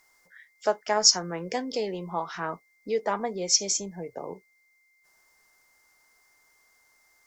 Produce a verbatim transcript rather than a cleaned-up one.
佛教陳榮根紀念學校要搭乜嘢車先去到